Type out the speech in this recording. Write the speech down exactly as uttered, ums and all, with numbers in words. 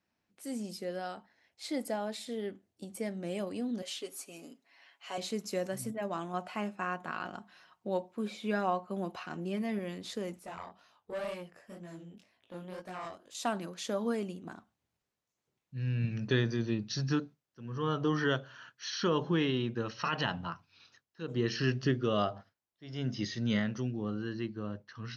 自己觉得社交是一件没有用的事情，还是觉得现嗯在网络太发达了，我不需要跟我旁边的人社交，我也可能轮流到上流社会里嘛。嗯，对对对，这都怎么说呢？都是社会的发展吧。特别是这个最近几十年，中国的这个城市